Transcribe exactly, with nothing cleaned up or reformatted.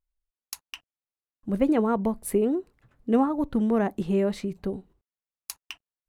Mũthenya wa Boxing nĩ wa gũtumũra iheo citũ.